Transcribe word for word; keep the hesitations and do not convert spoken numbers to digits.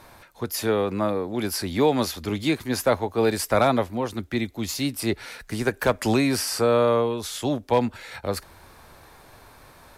Хоть на улице Йомас, в других местах около ресторанов можно перекусить, и какие-то котлы с э, супом.